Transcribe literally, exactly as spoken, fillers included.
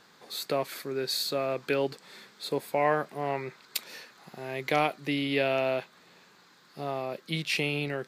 stuff for this uh, build so far. Um, I got the uh, uh, E-chain or